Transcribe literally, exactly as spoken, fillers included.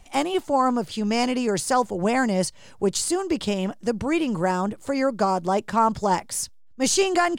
any form of humanity or self-awareness, which soon became the breeding ground for your godlike complex. Machine Gun